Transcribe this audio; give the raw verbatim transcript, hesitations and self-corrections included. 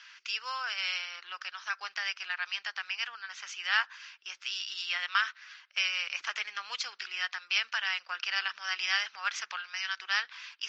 Eh, lo que nos da cuenta de que la herramienta también era una necesidad y, y, y además eh, está teniendo mucha utilidad también para en cualquiera de las modalidades moverse por el medio natural y